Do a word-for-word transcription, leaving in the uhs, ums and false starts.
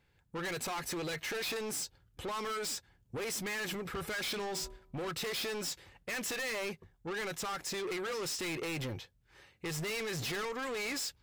We're going to talk to electricians, plumbers, waste management professionals, morticians, and today we're going to talk to a real estate agent. His name is Gerald Ruiz.